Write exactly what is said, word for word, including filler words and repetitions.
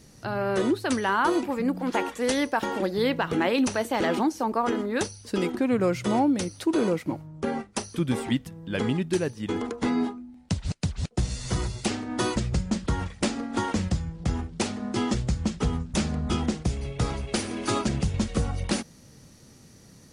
Euh, nous sommes là, vous pouvez nous contacter par courrier, par mail ou passer à l'agence, c'est encore le mieux. Ce n'est que le logement, mais tout le logement. Tout de suite, la minute de la D I L.